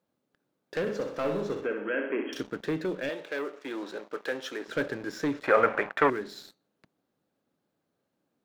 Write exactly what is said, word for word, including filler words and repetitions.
Tens of thousands of them rampage to potato and carrot fields and potentially threaten the safety of Olympic tourists.